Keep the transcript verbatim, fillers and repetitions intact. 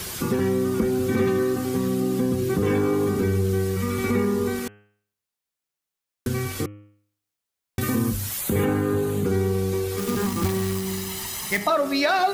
Que para o viado